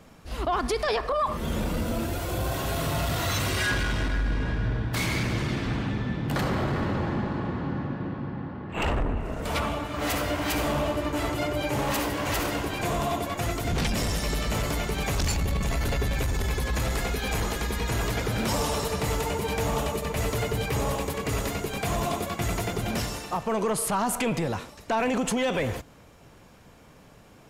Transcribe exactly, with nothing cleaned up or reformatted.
Oggi tayaku. आपणकर साहस केमती है तारिणी को छुआ पे